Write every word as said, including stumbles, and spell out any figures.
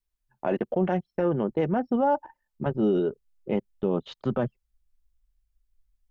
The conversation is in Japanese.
あれで混乱しちゃうので、まずは、まず、えっと、出馬